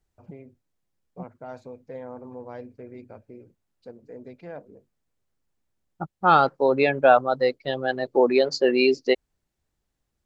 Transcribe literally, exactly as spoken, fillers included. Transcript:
काफी पॉडकास्ट होते हैं और मोबाइल पे भी काफी चलते हैं, देखे आपने? हाँ, कोरियन ड्रामा देखे हैं मैंने, कोरियन सीरीज